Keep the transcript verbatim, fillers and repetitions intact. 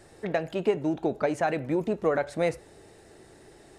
डंकी के दूध को कई सारे ब्यूटी प्रोडक्ट्स में